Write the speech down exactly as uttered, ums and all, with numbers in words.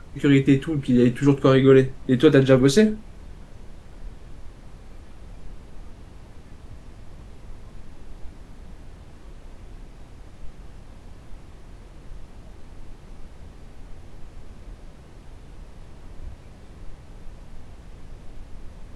sécurité et tout, puis il y avait toujours de quoi rigoler. Et toi, t'as déjà bossé?